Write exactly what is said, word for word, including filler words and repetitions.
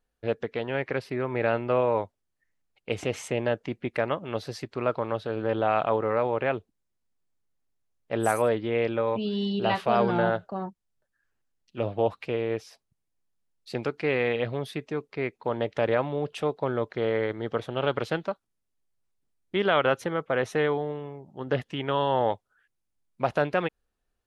Desde pequeño he crecido mirando esa escena típica, ¿no? No sé si tú la conoces, de la aurora boreal, el lago de hielo, Sí, la la fauna, conozco. los bosques. Siento que es un sitio que conectaría mucho con lo que mi persona representa y la verdad se me parece un, un destino bastante amigable.